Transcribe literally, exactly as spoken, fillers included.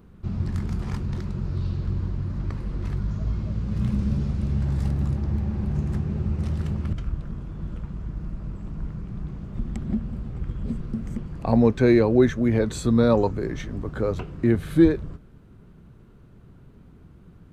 I'm gonna tell you, I wish we had some elevision, because if it